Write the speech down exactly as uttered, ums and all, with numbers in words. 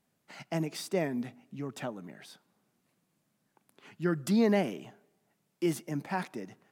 and extend your telomeres. Your D N A is impacted